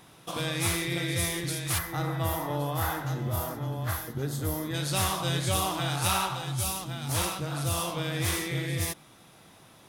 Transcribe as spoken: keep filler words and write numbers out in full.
الله اکبر به سوی زادگاه حق مرتضی